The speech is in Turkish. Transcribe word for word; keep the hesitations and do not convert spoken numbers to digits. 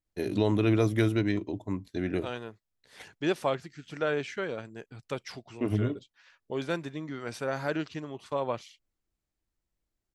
E, Londra biraz göz bebeği o konuda da biliyorum. Aynen. Bir de farklı kültürler yaşıyor ya hani, hatta çok Hı uzun hı. süredir. O yüzden dediğin gibi mesela her ülkenin mutfağı var.